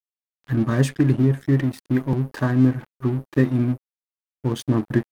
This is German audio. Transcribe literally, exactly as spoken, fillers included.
Ein Beispiel hierfür ist die Oldtimer-Route in Osnabrück.